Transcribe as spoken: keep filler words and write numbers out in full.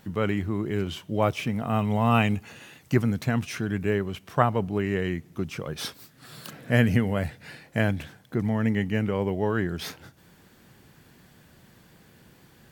Everybody who is watching online, given the temperature today, was probably a good choice. Anyway, and good morning again to all the warriors.